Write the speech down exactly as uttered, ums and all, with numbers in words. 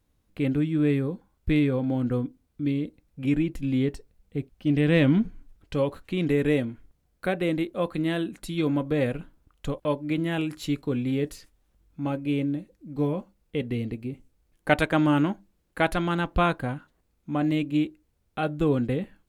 kendo yueyo piyo mondo mi girit liet e kinde rem to ok kinde rem. Ka dendi ok nyal tiyo maber to ok ginyal chiko liet ma gin go e dendgi. Kata kamano, kata mana paka manigi adhonde